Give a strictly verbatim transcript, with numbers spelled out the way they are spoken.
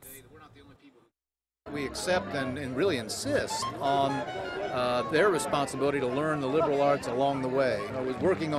We're not the only people. We accept and, and really insist on uh, their responsibility to learn the liberal arts along the way. I was working on